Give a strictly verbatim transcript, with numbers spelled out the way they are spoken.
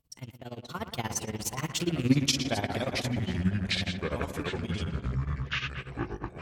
and fellow podcasters actually reached back out to you.